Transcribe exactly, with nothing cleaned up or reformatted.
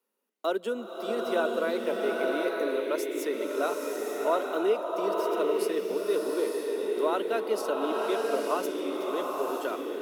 अर्जुन तीर्थ यात्राएं करने के लिए इंद्रप्रस्थ से निकला और अनेक तीर्थ स्थलों से होते हुए द्वारका के समीप के प्रभास तीर्थ में पहुंचा।